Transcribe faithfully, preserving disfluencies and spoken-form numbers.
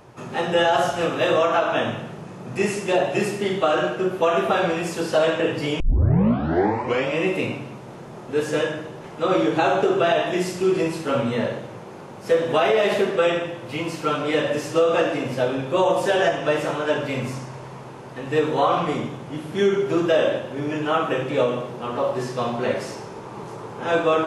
And they asked him, hey, what happened? This guy, these people took forty-five minutes to select a jean, buying anything. They said, no, you have to buy at least two jeans from here. Said, why I should buy jeans from here, this local jeans? I will go outside and buy some other jeans. And they warned me, if you do that, we will not let you out, out of this complex. I got